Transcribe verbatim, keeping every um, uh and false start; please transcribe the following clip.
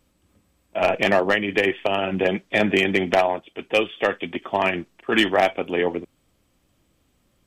uh, in our rainy day fund and, and the ending balance, but those start to decline pretty rapidly over the